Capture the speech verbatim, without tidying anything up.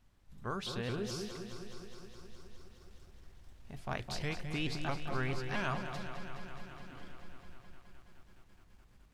versus if I take these upgrades out,